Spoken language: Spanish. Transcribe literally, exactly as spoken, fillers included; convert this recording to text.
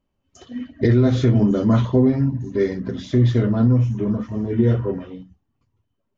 Es la segunda más joven de entre seis hermanos de una familia romaní.